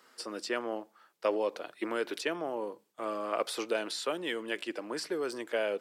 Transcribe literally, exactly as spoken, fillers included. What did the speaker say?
на тему того-то. И мы эту тему э, обсуждаем с Соней, и у меня какие-то мысли возникают,